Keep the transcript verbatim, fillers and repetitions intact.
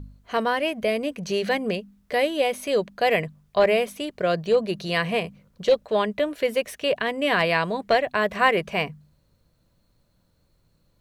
हमारे दैनिक जीवन में कई ऐसे उपकरण और ऐसी प्रौद्योगिकियां हैं जो क्वांटम फिज़िक्स के अन्य आयामों पर आधारित हैं।